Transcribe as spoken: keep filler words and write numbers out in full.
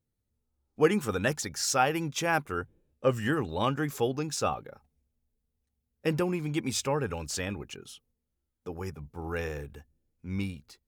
waiting for the next exciting chapter of your laundry folding saga. And don't even get me started on sandwiches. The way the bread, meat,